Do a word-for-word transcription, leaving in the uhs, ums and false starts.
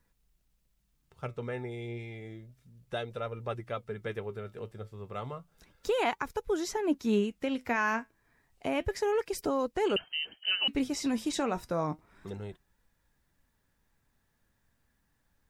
χαρτωμένη time travel, buddy cup, περιπέτεια, ό,τι είναι αυτό το πράγμα. Και αυτά που ζήσαν εκεί τελικά ε, έπαιξε ρόλο και στο τέλος. Υπήρχε συνοχή σε όλο αυτό. Εννοείται.